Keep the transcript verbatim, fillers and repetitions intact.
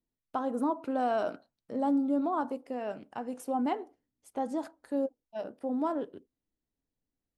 Par exemple, euh, l'alignement avec, euh, avec soi-même, c'est-à-dire que euh, pour moi,